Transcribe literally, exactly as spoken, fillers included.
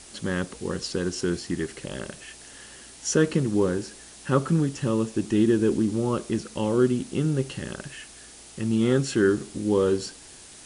map or a set associative cache. Second was, how can we tell if the data that we want is already in the cache? And the answer was